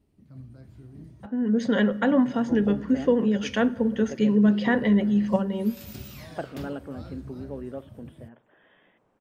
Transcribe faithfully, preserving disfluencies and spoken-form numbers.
Staaten müssen eine allumfassende Überprüfung ihres Standpunktes gegenüber Kernenergie vornehmen. Personal a la que la gent pugui gaudir dels concerts.